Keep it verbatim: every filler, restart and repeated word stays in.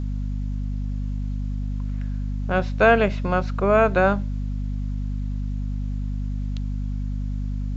остались москва да